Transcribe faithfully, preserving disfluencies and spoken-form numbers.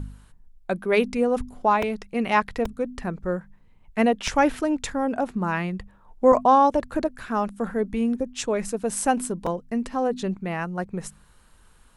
A great deal of quiet, inactive good temper, and a trifling turn of mind were all that could account for her being the choice of a sensible, intelligent man like Mister